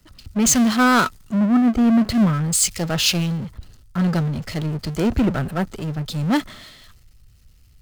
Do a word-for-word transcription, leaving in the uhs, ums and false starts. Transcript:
මේ සඳහා මුහුණ දීමට මානසික වශයෙන් අනුගමනය කළ යුතු දේ පිළිබඳවත් ඒ වගේම